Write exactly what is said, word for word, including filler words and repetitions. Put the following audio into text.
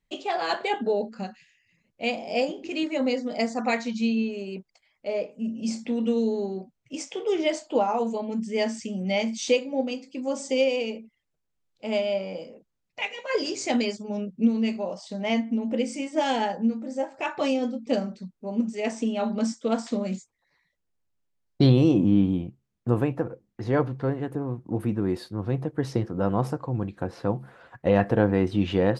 que ela abre a boca. É, é incrível mesmo essa parte de é, e- estudo, estudo gestual, vamos dizer assim, né? Chega um momento que você é, pega malícia mesmo no negócio, né? Não precisa, não precisa ficar apanhando tanto, vamos dizer assim, em algumas situações. Sim, e noventa já, ouvi- provavelmente já ter ouvido isso, noventa por cento da nossa comunicação é através de gestos